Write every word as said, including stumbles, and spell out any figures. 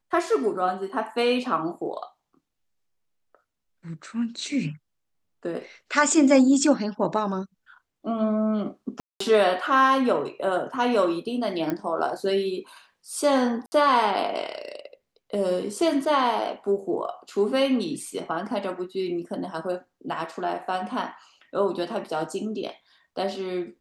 它是古装剧，它非常火。古装剧，对，它现在依旧很火爆吗？嗯，是它有呃，它有一定的年头了，所以现在呃现在不火，除非你喜欢看这部剧，你可能还会拿出来翻看，因为我觉得它比较经典。但是